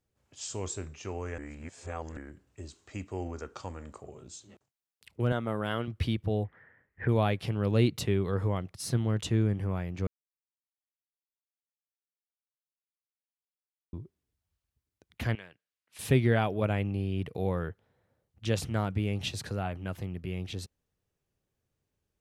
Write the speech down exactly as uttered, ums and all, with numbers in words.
source of joy you found is people with a common cause. When I'm around people who I can relate to or who I'm similar to and who I enjoy, kind of figure out what I need or just not be anxious because I have nothing to be anxious